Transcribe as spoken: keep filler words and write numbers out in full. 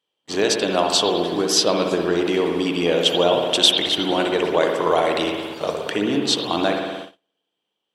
exist, and also with some of the radio media as well, just because we want to get a wide variety of opinions on that